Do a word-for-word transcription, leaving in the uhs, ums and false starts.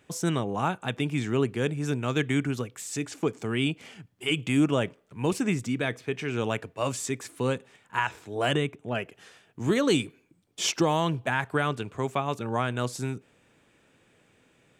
Wilson a lot. I think he's really good. He's another dude who's like six foot three, big dude. Like most of these D-backs pitchers are like above six foot, athletic, like really strong backgrounds and profiles. And Ryan Nelson